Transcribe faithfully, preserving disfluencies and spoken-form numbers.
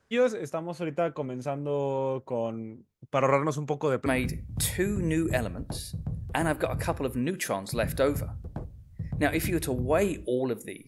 Estamos ahorita comenzando con para ahorrarnos un poco de made two new elements and I've got a couple of neutrons left over. Now if you were to weigh all of these